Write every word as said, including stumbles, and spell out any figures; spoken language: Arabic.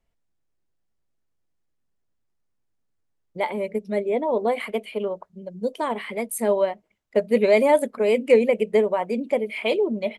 لا هي كانت مليانة والله حاجات حلوة، كنا بنطلع رحلات سوا، كانت بتبقى ليها ذكريات جميلة جدا. وبعدين كان الحلو ان